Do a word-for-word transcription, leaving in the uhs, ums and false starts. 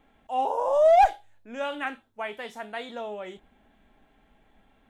โอ้ยเรื่องนั้นไว้ใจฉันได้เลย